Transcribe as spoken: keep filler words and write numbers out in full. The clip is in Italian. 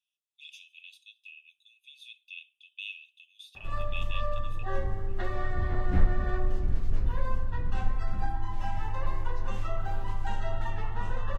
Il giovane ascoltava con viso intento, beato, mostrando i denti di faccia.